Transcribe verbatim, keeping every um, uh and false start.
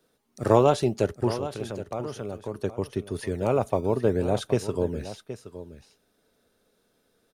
Rodas interpuso Rodas tres amparos en la Corte Constitucional a favor de Velázquez Gómez.